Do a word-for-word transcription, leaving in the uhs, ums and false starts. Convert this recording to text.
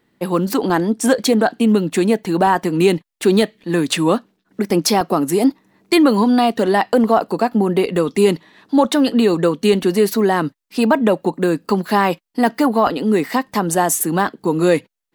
Huấn dụ ngắn dựa trên đoạn tin mừng Chúa Nhật thứ ba thường niên, Chúa Nhật lời Chúa, được Thánh Cha quảng diễn. Tin mừng hôm nay thuật lại ơn gọi của các môn đệ đầu tiên. Một trong những điều đầu tiên Chúa Giêsu làm khi bắt đầu cuộc đời công khai là kêu gọi những người khác tham gia sứ mạng của Người.